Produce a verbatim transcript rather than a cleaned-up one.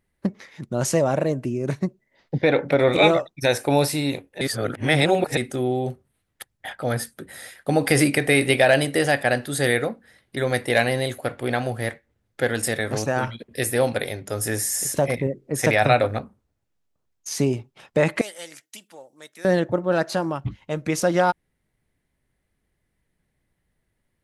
No se va a rendir. Pero, pero raro, o Yo, sea, es como si, eso, me imagino como si tú, como es, como que sí, que te llegaran y te sacaran tu cerebro y lo metieran en el cuerpo de una mujer, pero el o cerebro tuyo sea, es de hombre, entonces exacto, eh, sería exacto. raro, ¿no? Sí. Pero es que el tipo metido en el cuerpo de la chama empieza ya